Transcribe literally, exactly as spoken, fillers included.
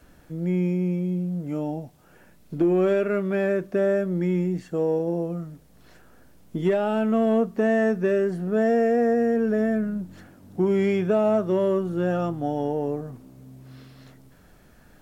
Niño, duérmete mi sol, ya no te desvelen cuidados de amor.